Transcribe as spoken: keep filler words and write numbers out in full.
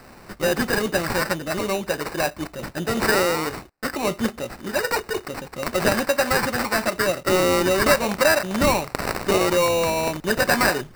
Y a ti te gustan los adolescentes, pero a mí me gusta que sea tristes. Entonces, es como tristes. Y dale más tristes esto. O sea, no está tan mal, yo pensé que va a estar peor. Eh, ¿Lo debería comprar? No. Pero no está tan mal.